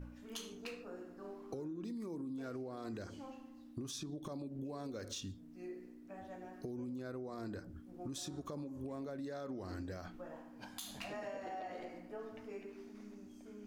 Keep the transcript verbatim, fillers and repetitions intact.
Olulimi Olunyarwanda lusibuka mu ggwanga ki? Olunyarwanda lusibuka mu ggwanga lya Rwanda.